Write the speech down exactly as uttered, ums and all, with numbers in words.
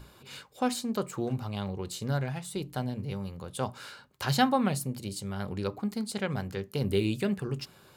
훨씬 더 좋은 방향으로 진화를 할 수 있다는 내용인 거죠. 다시 한번 말씀드리지만 우리가 콘텐츠를 만들 때 내 의견 별로 주...